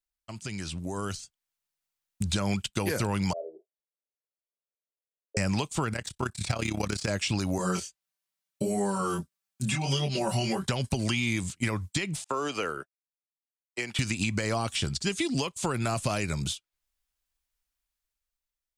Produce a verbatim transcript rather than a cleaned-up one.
something is worth, don't go yeah. throwing money. And look for an expert to tell you what it's actually worth, or do a little more homework. Don't believe, you know, dig further into the eBay auctions. Because if you look for enough items,